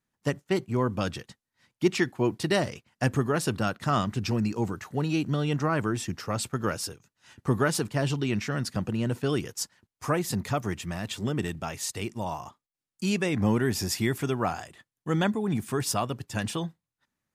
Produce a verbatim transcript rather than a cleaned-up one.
that fit your budget. Get your quote today at Progressive dot com to join the over twenty-eight million drivers who trust Progressive. Progressive Casualty Insurance Company and Affiliates. Price and coverage match limited by state law. eBay Motors is here for the ride. Remember when you first saw the potential?